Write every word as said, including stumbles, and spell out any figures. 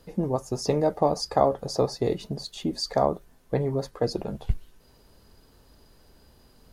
Clayton was the Singapore Scout Association's Chief Scout when he was president.